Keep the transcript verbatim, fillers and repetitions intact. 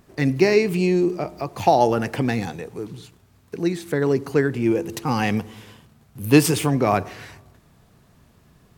and gave you a, a call and a command. It was at least fairly clear to you at the time, this is from God.